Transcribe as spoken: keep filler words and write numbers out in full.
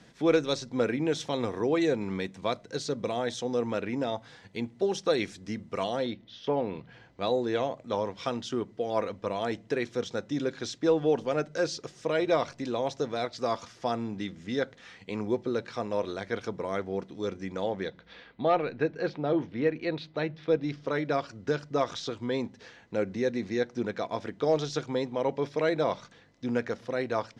Voor dit was dit Marinus van Rooyen met Wat is 'n braai sonder Marina en Postduif die braai song. Wel ja, daar gaan so 'n paar braai treffers natuurlik gespeel word, want dit is Vrydag, die laaste werksdag van die week en hopelik gaan daar lekker gebraai word oor die naweek. Maar dit is nou weer eens tyd vir die Vrydag Digdag segment. Nou deur die week doen ek 'n Afrikaanse segment, maar op 'n Vrydag doen ek 'n Vrydag